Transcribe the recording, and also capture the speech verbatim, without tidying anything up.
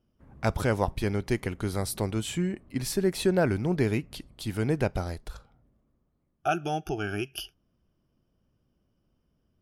Après avoir pianoté quelques instants dessus, il sélectionna le nom d'Eric qui venait d'apparaître. Alban pour Eric.